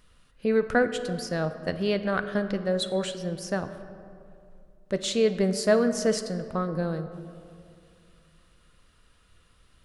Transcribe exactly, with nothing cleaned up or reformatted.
He reproached himself that he had not hunted those horses himself, but she had been so insistent upon going.